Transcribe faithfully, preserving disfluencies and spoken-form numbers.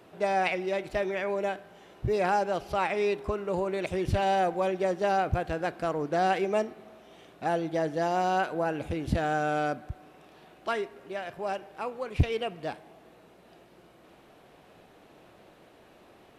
داعي يجتمعون في هذا الصعيد كله للحساب والجزاء، فتذكروا دائما الجزاء والحساب. طيب يا إخوان، أول شيء نبدأ